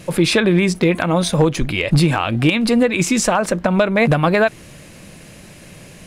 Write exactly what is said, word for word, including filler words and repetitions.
Official release date announce हो चुकी है। जी हाँ, गेम चेंजर इसी साल सितंबर में धमाकेदार